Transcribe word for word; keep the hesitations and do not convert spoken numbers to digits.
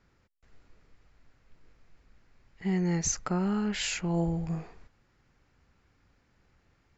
нск шоу